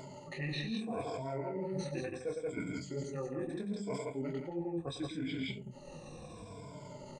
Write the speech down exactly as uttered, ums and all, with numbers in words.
Cases for violence and acceptance since their victims of political persecution.